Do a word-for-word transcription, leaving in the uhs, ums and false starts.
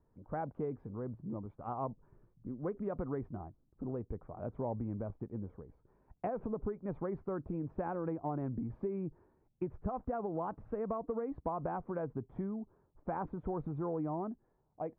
and crab cakes and ribs and other stuff. I'll, you wake me up at race nine for the late pick five. That's where I'll be invested in this race. As for the Preakness, race thirteen, Saturday on N B C. It's tough to have a lot to say about the race. Bob Baffert has the two fastest horses early on. Like,